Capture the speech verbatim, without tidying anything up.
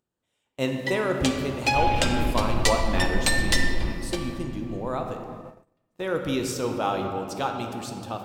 And therapy can help you find what matters to you so you can do more of it. Therapy is so valuable. It's gotten me through some tough